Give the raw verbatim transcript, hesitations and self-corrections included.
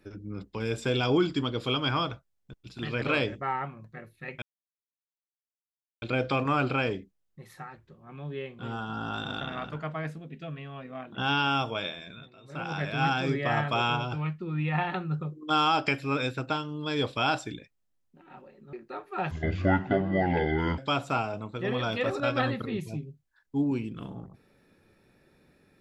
Puede ser la última, que fue la mejor. El Rey Entonces, Rey. vamos, perfecto. El retorno del rey. Exacto, vamos bien, bien. Hasta me va a Ah, tocar pagar ese pepito mío hoy, vale. ah, bueno, no Bueno, porque sabes. estuve Ay, estudiando, tú papá. estuve estudiando. No, que eso- esas están medio fáciles. Ah, bueno, es tan fácil. No fue como la vez Pasada, no fue como la ¿Quieres, vez quieres una pasada que más me preguntaste. difícil? Uy, no.